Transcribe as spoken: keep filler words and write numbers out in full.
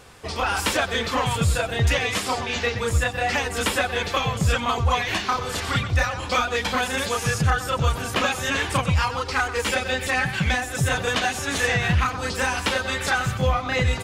Seven crows for seven days told me they were seven heads of seven foes in my way. I was creeped out by their presence. Was this curse or was this blessing? Told me I would conquer seven times, master seven lessons, and I would die seven times before I made it.